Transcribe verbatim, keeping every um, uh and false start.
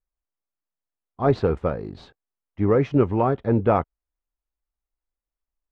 Isophase, duration of light and dark.